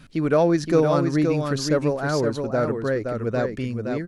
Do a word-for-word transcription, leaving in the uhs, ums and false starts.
He would always go on reading for several hours without a break and without being weird.